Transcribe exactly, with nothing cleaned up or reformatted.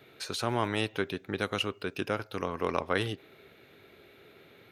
Sama meetodit, mida kasutati Tartu laululava ehitamisel.